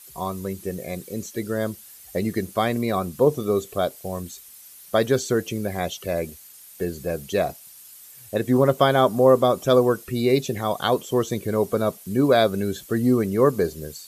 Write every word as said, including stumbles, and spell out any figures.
on LinkedIn and Instagram, and you can find me on both of those platforms by just searching the hashtag BizDevJeff. And if you want to find out more about Telework P H and how outsourcing can open up new avenues for you and your business,